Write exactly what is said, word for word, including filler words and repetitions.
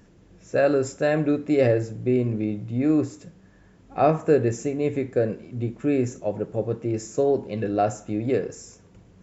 Sal's stamp duty has been reduced after the significant decrease of the properties sold in the last few years